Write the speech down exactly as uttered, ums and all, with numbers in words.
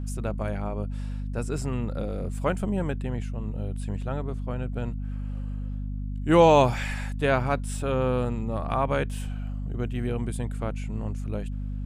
Gäste dabei habe. Das ist ein äh, Freund von mir, mit dem ich schon äh, ziemlich lange befreundet bin. Ja, der hat äh, eine Arbeit, über die wir ein bisschen quatschen und vielleicht